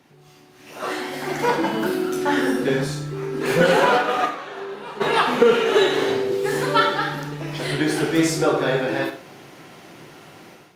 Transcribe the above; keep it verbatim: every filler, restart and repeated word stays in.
This. Produce the best milk I ever had.